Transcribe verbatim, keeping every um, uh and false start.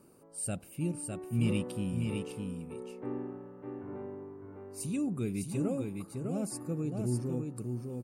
Сапфир, Сапфир Мерикиевич. С юга ветерок, ветерок ласковый, ласковый дружок, дружок.